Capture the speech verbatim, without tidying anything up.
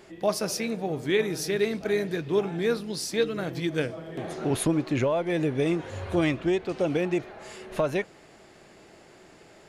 possa se envolver e ser empreendedor mesmo cedo na vida. O Summit Jovem ele vem com o intuito também de fazer